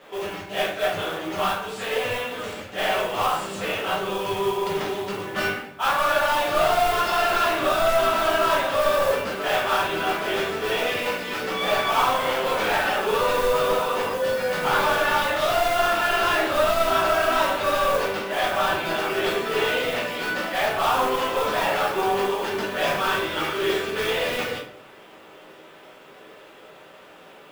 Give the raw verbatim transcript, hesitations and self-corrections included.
É Fernando quatrocentos, é o nosso senador. Agora lá e agora lá e é Marina presidente, é Paulo governador. Agora lá e agora é Marina presidente, é Paulo governador, é Marina presidente.